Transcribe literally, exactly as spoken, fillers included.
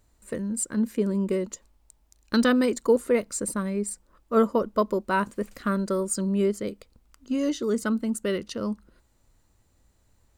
and feeling good. And I might go for exercise or a hot bubble bath with candles and music, usually something spiritual.